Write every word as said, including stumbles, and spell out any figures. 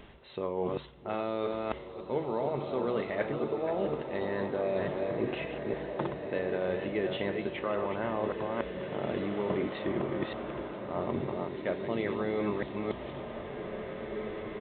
So, uh, overall, I'm still really happy with the wall, and uh, I think that uh, if you get a chance to try one out, uh, you will be too. Um, it's got plenty of room.